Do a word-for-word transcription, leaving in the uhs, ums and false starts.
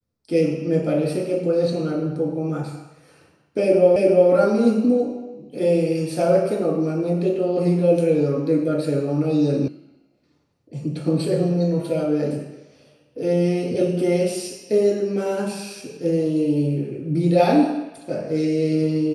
que me parece que puede sonar un poco más. Pero, pero ahora mismo, eh, sabes que normalmente todo gira alrededor del Barcelona y del... Entonces uno no sabe ahí. Eh, el que es el más eh, viral, eh,